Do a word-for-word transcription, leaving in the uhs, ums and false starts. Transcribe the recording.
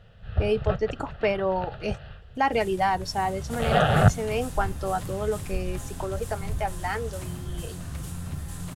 eh, hipotéticos, pero es la realidad, o sea, de esa manera también se ve en cuanto a todo lo que psicológicamente hablando y